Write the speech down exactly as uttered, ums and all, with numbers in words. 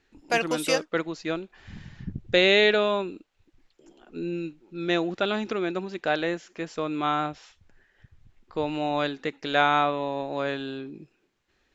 instrumento de Percusión. percusión, pero mm, me gustan los instrumentos musicales que son más como el teclado o el,